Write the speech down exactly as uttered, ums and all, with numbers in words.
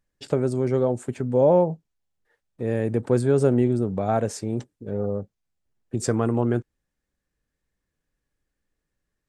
Talvez eu vou jogar um futebol, é, e depois ver os amigos no bar, assim. Eu- fim de semana, é um momento